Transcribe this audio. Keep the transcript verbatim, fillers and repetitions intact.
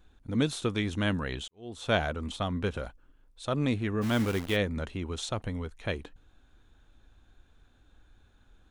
In the midst of these memories, all sad and some bitter, suddenly he remembered again that he was supping with Kate.